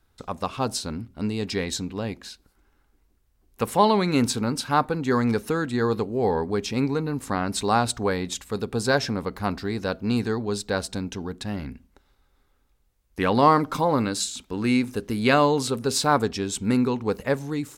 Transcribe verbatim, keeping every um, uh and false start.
of the Hudson and the adjacent lakes. The following incidents happened during the third year of the war which England and France last waged for the possession of a country that neither was destined to retain. The alarmed colonists believed that the yells of the savages mingled with every